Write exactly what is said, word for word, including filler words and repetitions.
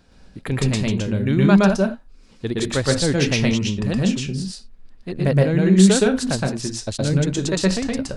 It contained no new matter. It expressed no changed intentions. It met no new circumstances as known to the testator.